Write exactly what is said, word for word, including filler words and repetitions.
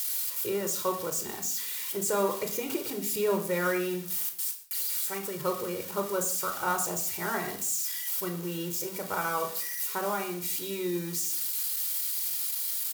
is hopelessness. And so I think it can feel very, frankly, hopefully, hopeless for us as parents when we think about how do I infuse